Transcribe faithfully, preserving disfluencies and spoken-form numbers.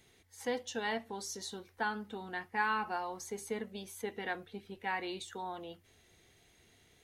Se cioè fosse soltanto una cava o se servisse per amplificare i suoni.